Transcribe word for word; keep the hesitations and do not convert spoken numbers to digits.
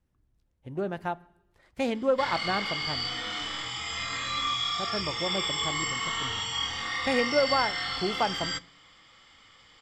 เห็นด้วยไหมครับแค่เห็นด้วยว่าอาบน้ำสำคัญถ้าท่านบอกว่าไม่สำคัญนี่ผมจะเป็นแค่เห็นด้วยว่าถูฟันสำคัญ